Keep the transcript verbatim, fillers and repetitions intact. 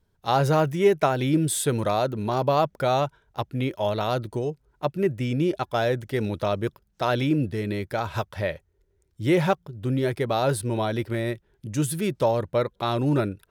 आज़ादीए तालीम से मुराद माँ बाप का अपनी औलाद को अपने दीनी अक़ायद के मुताबिक़ तालीम देने का हक़ है। ये हक़ दुनिया के बाज़ ममालिक में जुज़वी तौर पर क़ानूनन